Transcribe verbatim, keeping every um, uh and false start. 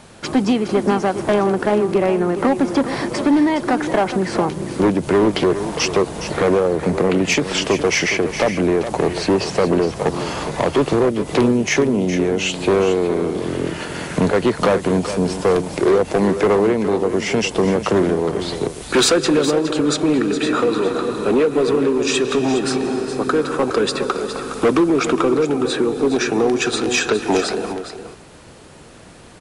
что девять лет назад стоял на краю героиновой пропасти, вспоминает как страшный сон. Люди привыкли, что когда параличит, что-то ощущать, таблетку, вот съесть таблетку. А тут вроде ты ничего не ешь, тебе никаких капельниц не ставят. Я помню, первое время было такое ощущение, что у меня крылья выросли. Писатели о науке высмеивали психозон. Они обозвали университетом мысли. Пока это фантастика. Но думаю, что когда-нибудь с его помощью научатся читать мысли.